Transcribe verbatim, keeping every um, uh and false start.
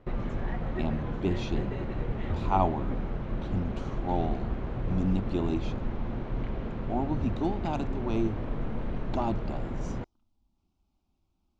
ambition, power, control, manipulation? Or will he go about it the way God does?